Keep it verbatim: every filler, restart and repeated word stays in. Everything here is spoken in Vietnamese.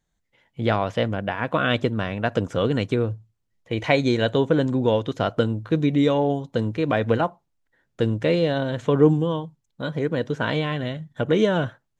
dò xem là đã có ai trên mạng đã từng sửa cái này chưa. Thì thay vì là tôi phải lên Google tôi search từng cái video, từng cái bài blog, từng cái ờ, forum đúng không, đó thì lúc này tôi xài a i nè, hợp lý chưa?